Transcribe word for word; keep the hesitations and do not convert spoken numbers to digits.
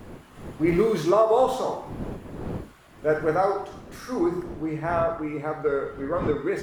We lose love also. That without truth, we have we have the we run the risk